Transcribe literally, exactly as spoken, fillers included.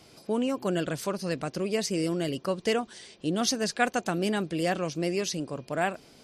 junio con el refuerzo de patrullas y de un helicóptero, y no se descarta también ampliar los medios e incorporar